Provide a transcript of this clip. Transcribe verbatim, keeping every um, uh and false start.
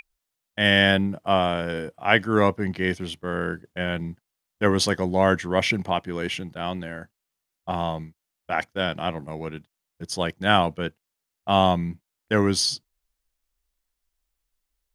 And uh, I grew up in Gaithersburg, and there was like a large Russian population down there um, back then. I don't know what it, it's like now, but um, there was